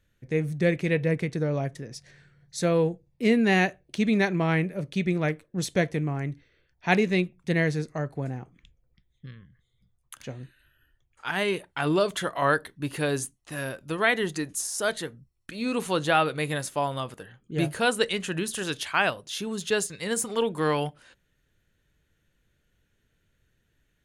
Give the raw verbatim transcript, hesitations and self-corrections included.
They've dedicated, dedicated to their life to this. So in that, keeping that in mind, of keeping like respect in mind, how do you think Daenerys' arc went out? Hmm. John? I I loved her arc because the the writers did such a beautiful job at making us fall in love with her. Yeah. Because they introduced her as a child. She was just an innocent little girl